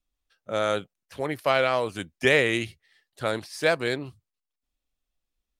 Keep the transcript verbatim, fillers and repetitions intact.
Uh, twenty-five dollars a day times seven